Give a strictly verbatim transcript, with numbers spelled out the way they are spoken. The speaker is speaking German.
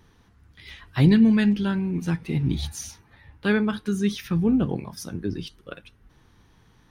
Einen Moment lang sagte er nichts, dabei machte sich Verwunderung auf seinem Gesicht breit.